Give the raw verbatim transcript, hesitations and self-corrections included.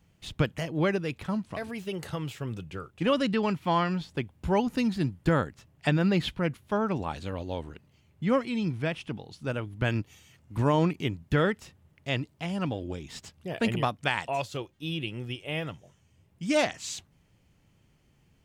But that, where do they come from? Everything comes from the dirt. You know what they do on farms? They grow things in dirt, and then they spread fertilizer all over it. You're eating vegetables that have been grown in dirt and animal waste. Yeah, Think about that. Also eating the animal. Yes.